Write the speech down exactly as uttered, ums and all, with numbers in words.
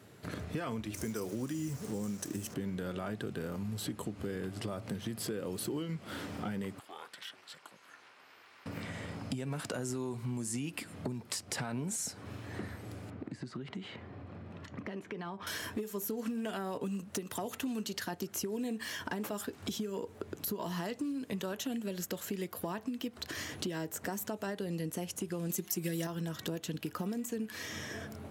Ja, und ich bin der Rudi und ich bin der Leiter der Musikgruppe Zlatne Žice aus Ulm, eine kroatische Musikgruppe. Ihr macht also Musik und Tanz, ist das richtig? Ganz genau. Wir versuchen, äh, den Brauchtum und die Traditionen einfach hier zu erhalten in Deutschland, weil es doch viele Kroaten gibt, die als Gastarbeiter in den sechziger und siebziger Jahren nach Deutschland gekommen sind.